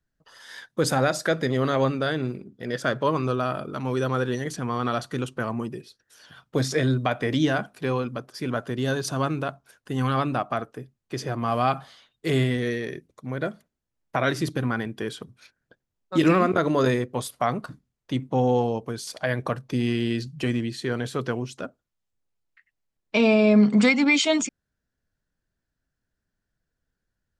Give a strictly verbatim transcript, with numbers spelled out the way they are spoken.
Pues Alaska tenía una banda en, en esa época, cuando la, la movida madrileña, que se llamaban Alaska y los Pegamoides. Pues el batería, creo, el, bate- sí, el batería de esa banda tenía una banda aparte que se llamaba, eh, ¿cómo era? Parálisis Permanente, eso. Y era Ok. una banda como de post-punk, tipo, pues, Ian Curtis, Joy Division, ¿eso te gusta? Eh, Joy Division, sí,